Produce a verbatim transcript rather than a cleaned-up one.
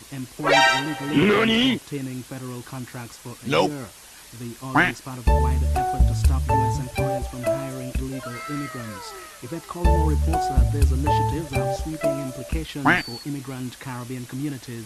employed illegally obtaining federal contracts for a nope. year. The order is part of a wider effort to stop U S employers from hiring illegal immigrants. Yvette Collymore reports that these initiatives have sweeping implications for immigrant Caribbean communities.